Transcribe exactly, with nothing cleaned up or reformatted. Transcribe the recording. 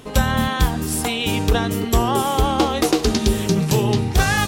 Pra nós voltar